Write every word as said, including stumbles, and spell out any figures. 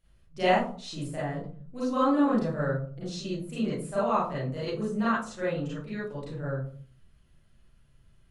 Death, she said, was well known to her, and she had seen it so often that it was not strange or fearful to her.